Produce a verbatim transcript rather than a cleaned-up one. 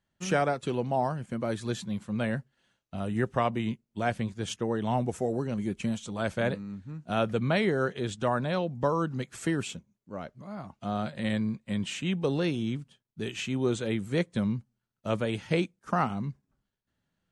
Mm-hmm. Shout out to Lamar, if anybody's listening from there. Uh, you're probably laughing at this story long before we're going to get a chance to laugh at it. Mm-hmm. Uh, the mayor is Darnell Bird McPherson. Right. Wow. Uh, and and she believed that she was a victim of a hate crime